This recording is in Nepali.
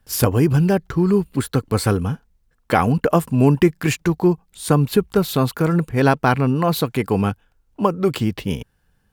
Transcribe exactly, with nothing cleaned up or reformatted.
सबैभन्दा ठुलो पुस्तक पसलमा "काउन्ट अफ मोन्टे क्रिस्टो"को संक्षिप्त संस्करण फेला पार्न नसकेकोमा म दुखी थिएँ।